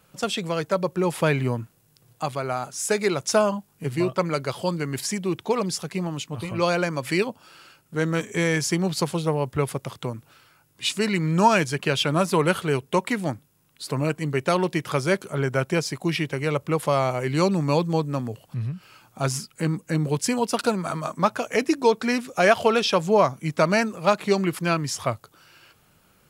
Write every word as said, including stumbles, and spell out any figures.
מצב שכבר הייתה בפלייאוף העליון, אבל הסגל הצר הביאו אותם לגחון, והם הפסידו את כל המשחקים המשמעותיים, לא היה להם אוויר, והם סיימו בסופו של דבר בפלייאוף התחתון. בשביל למנוע את זה, כי השנה זה הולך לאותו כיוון. זאת אומרת, אם ביתר לא תתחזק, לדעתי הסיכוי שהיא תגיע לפלייאוף העליון הוא מאוד מאוד נמוך. אז הם, הם רוצים עוד שחקן, מה קרה? אדי גוטליב היה חולה שבוע, התאמן רק יום לפני המשחק.